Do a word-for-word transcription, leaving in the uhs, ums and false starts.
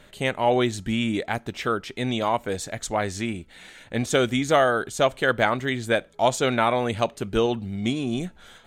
can't always be at the church, in the office, X Y Z. And so these are self-care boundaries that also not only help to build me,